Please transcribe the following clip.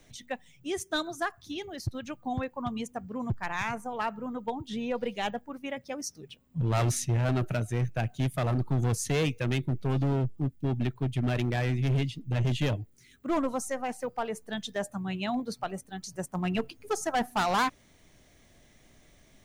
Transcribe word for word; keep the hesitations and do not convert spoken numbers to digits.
E estamos aqui no estúdio com o economista Bruno Caraza. Olá, Bruno, bom dia. Obrigada por vir aqui ao estúdio. Olá, Luciana. Prazer estar aqui falando com você e também com todo o público de Maringá e da região. Bruno, você vai ser o palestrante desta manhã, um dos palestrantes desta manhã. O que, que você vai falar